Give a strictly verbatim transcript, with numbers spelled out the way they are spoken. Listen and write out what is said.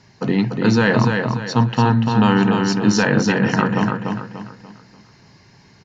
Isaiah, sometimes known as Isaiah the Inheritor.